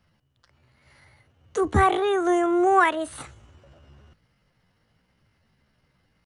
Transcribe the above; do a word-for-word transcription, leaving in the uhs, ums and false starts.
Тупорылую Морис.